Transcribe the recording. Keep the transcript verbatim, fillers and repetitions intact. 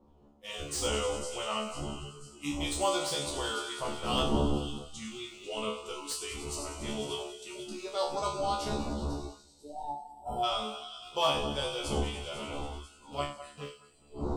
And so when I'm, it, it's one of those things where if I'm not doing one of those things, I feel a little guilty about what I'm watching. Um, but that doesn't mean that I don't like it.